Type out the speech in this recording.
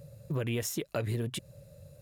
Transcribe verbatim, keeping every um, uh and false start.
वर्यस्य अभिरुचिः।